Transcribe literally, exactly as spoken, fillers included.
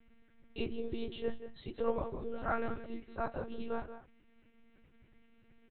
ed invece si trova con una rana fissata viva.